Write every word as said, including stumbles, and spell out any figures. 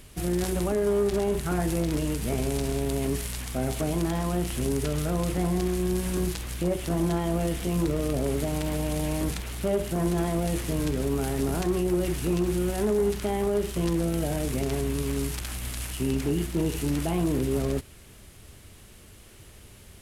And the world went hard with me then, for when I was single, oh then, yes, when I was single, oh then, yes, when I was single, my money would jingle, and a week I was single again. She beat me, she banged me, oh